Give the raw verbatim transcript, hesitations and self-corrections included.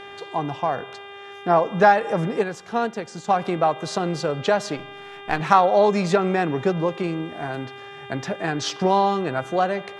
on the heart. Now, that in its context is talking about the sons of Jesse and how all these young men were good-looking and, and, and strong and athletic,